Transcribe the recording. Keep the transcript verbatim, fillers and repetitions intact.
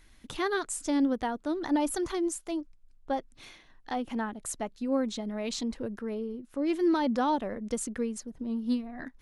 I cannot stand without them, and I sometimes think, but I cannot expect your generation to agree, for even my daughter disagrees with me here.